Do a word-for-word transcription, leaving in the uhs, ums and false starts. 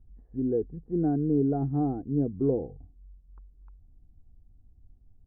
si le titina nɛ la hã nye blɔ.